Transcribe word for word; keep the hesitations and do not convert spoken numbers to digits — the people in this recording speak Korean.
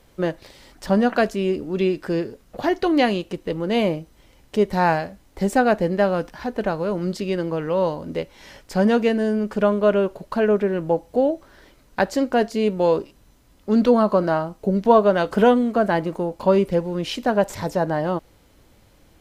그러면 저녁까지 우리 그 활동량이 있기 때문에 그게 다 대사가 된다고 하더라고요. 움직이는 걸로. 근데 저녁에는 그런 거를 고칼로리를 먹고 아침까지 뭐 운동하거나 공부하거나 그런 건 아니고 거의 대부분 쉬다가 자잖아요.